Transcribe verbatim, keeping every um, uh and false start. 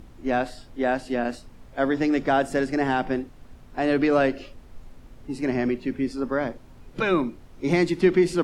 yes, yes, yes, everything that God said is going to happen. And it would be like, he's going to hand me two pieces of bread. Boom. He hands you two pieces of